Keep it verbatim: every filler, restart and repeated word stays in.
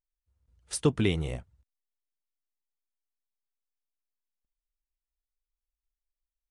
Вступление.